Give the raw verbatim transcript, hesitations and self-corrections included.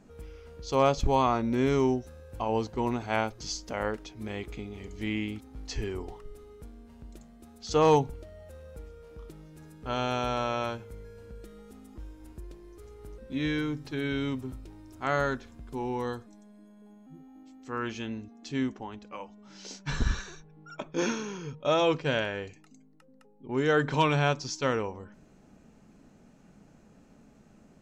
So that's why I knew I was going to have to start making a V two. So, uh, YouTube Hardcore version two point oh. Okay, we are going to have to start over.